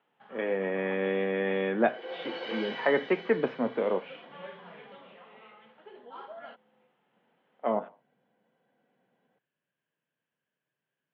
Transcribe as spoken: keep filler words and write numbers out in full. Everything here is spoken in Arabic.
آه لا، شيء يعني حاجة بتكتب بس ما بتقراش. اه.